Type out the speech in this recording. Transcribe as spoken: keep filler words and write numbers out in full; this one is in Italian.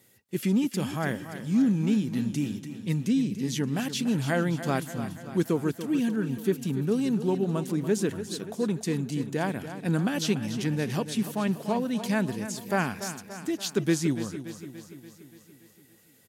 If you need to hire, you need Indeed. Indeed is your matching and hiring platform with over three hundred fifty million global monthly visitors, according to Indeed data, and a matching engine that helps you find quality candidates fast. Ditch the busy work.